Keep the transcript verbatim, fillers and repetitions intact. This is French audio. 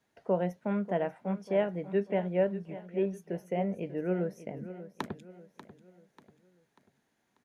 correspondent à la frontière des deux périodes du Pléistocène et de l'Holocène.